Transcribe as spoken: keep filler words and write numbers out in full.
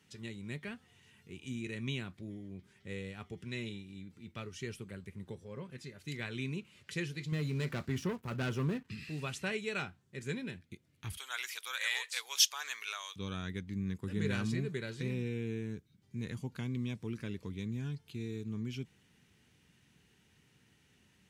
σε μια γυναίκα, η ηρεμία που ε, αποπνέει η, η παρουσία στον καλλιτεχνικό χώρο. Έτσι, αυτή η γαλήνη, ξέρεις ότι έχεις μια γυναίκα πίσω, φαντάζομαι, που βαστάει γερά. Έτσι δεν είναι? Αυτό είναι αλήθεια. Τώρα, εγώ, εγώ σπάνια μιλάω τώρα για την οικογένειά δεν πειράζει, μου. Δεν πειράζει. Ε, ναι, έχω κάνει μια πολύ καλή οικογένεια και νομίζω